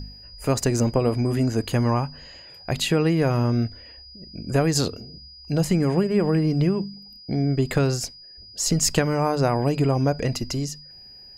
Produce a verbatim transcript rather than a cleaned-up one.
First example of moving the camera. Actually, um, there is nothing really, really new because since cameras are regular map entities,